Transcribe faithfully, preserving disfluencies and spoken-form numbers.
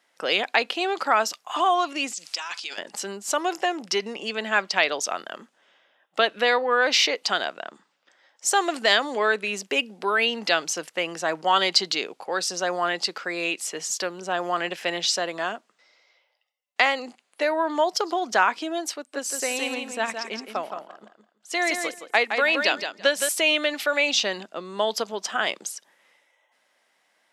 I came across all of these documents, and some of them didn't even have titles on them. But there were a shit ton of them. Some of them were these big brain dumps of things I wanted to do, courses I wanted to create, systems I wanted to finish setting up. And there were multiple documents with the, the same, same exact, exact info, info on them. them. Seriously, Seriously I'd brain, brain dumped dump the, the same information multiple times.